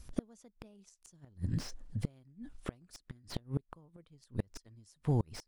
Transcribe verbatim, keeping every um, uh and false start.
There was a dazed silence. Then Frank Spencer recovered his wits and his voice